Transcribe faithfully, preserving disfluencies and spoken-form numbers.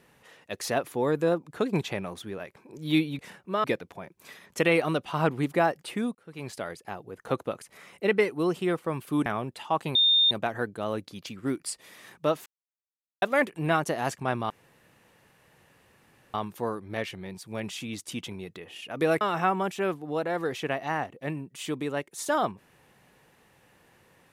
Except for the cooking channels we like. You, you mom, get the point. Today on the pod, we've got two cooking stars out with cookbooks. In a bit, we'll hear from Food Town talking about her Gullah Geechee roots. But f- I've learned not to ask my mom um, for measurements when she's teaching me a dish. I'll be like, oh, how much of whatever should I add? And she'll be like, some.